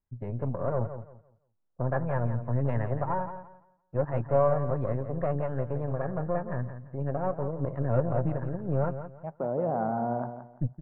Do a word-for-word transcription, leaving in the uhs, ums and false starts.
chuyện cơm bữa luôn. Con đánh nhau còn những ngày này cũng có giữa thầy cô bảo vệ cũng can ngăn này cái nhưng mà đánh vẫn có đánh à. Nhưng hồi đó tôi bị ảnh hưởng bởi phim ảnh nhiều lắm. Nhắc tới là